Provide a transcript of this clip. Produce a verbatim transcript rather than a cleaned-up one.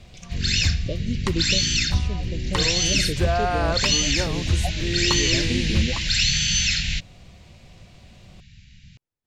Tandis que les constitutions de contrat